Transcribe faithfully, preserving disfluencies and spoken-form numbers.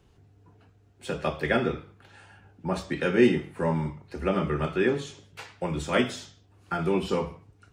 set up the candle must be away from the flammable materials on the sides and also